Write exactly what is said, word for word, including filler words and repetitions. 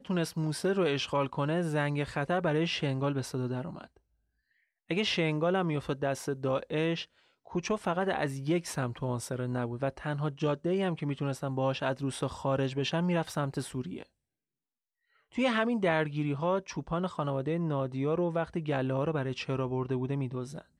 تونست موصل رو اشغال کنه زنگ خطر برای شنگال به صدا در اومد. اگه شنگال هم میافتاد دست داعش، کوچو فقط از یک سمت تو آنسره نبود و تنها جاده‌ای هم که میتونستن باهاش از روستا خارج بشن میرفت سمت سوریه. توی همین درگیری ها چوپان خانواده نادیا رو وقتی گله ها رو برای چرا برده بوده میدوزن.